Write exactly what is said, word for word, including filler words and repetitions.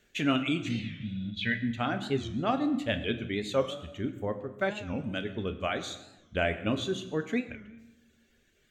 On aging in certain times is not intended to be a substitute for professional medical advice, diagnosis, or treatment.